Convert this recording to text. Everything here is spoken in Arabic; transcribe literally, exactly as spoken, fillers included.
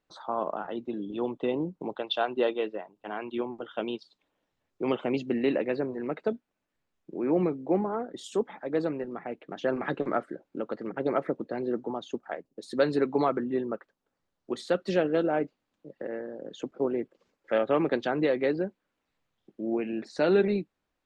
اصحى اعيد اليوم تاني، وما كانش عندي اجازه يعني، كان عندي يوم الخميس يوم الخميس بالليل اجازه من المكتب، ويوم الجمعه الصبح اجازه من المحاكم عشان المحاكم قافله. لو كانت المحاكم قافله كنت هنزل الجمعه الصبح عادي، بس بنزل الجمعه بالليل المكتب، والسبت شغال عادي آه، صبح وليل. فيعتبر ما كانش عندي اجازه، والسالري